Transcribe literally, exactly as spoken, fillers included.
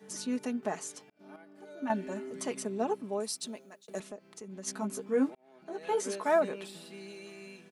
As you think best. Remember, it takes a lot of voice to make much effect in this concert room, and the place is crowded.